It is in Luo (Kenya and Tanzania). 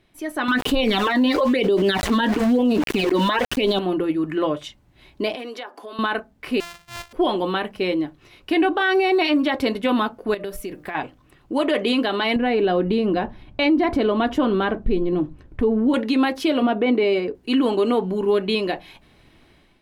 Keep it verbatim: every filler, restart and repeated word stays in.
Siasa ma Kenya mane obedo ng'at maduong' e kendo mar Kenya mondo oyud loch. Ne en jakom mar kuongo mar Kenya. Kendo bang'e ne en jatend joma kwedo sirkal. Wuod Odinga ma en Raila Odinga en jatelo machon mar pinyno. To wuod gi machielo ma bende iluongo no Oburu Odinga